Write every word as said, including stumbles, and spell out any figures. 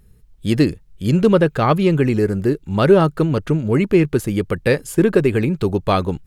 இது இந்து மதக் காவியங்களிலிருந்து மறுஆக்கம் மற்றும் மொழிபெயர்ப்பு செய்யப்பட்ட சிறுகதைகளின் தொகுப்பாகும்.